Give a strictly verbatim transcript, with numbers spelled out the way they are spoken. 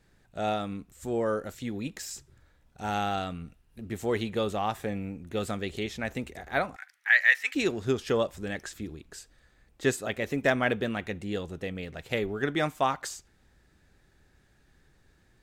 um, for a few weeks um, before he goes off and goes on vacation. I think I don't. I, I think he'll he'll show up for the next few weeks. Just like I think that might have been like a deal that they made. Like, hey, we're gonna be on Fox.